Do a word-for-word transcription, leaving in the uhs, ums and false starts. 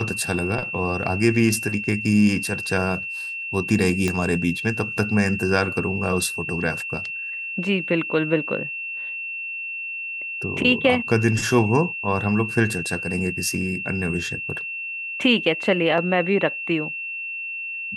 बहुत अच्छा लगा, और आगे भी इस तरीके की चर्चा होती रहेगी हमारे बीच में। तब तक मैं इंतजार करूंगा उस फोटोग्राफ का। जी बिल्कुल बिल्कुल। तो ठीक है। आपका दिन शुभ हो, और हम लोग फिर चर्चा करेंगे किसी अन्य विषय पर। ठीक है, चलिए अब मैं भी रखती हूँ।